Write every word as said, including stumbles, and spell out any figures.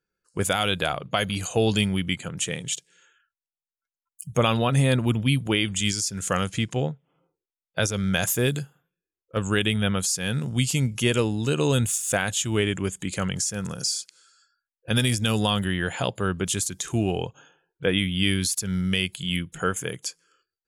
without a doubt. By beholding, we become changed. But on one hand, when we wave Jesus in front of people as a method of ridding them of sin, we can get a little infatuated with becoming sinless. And then he's no longer your helper, but just a tool that you use to make you perfect.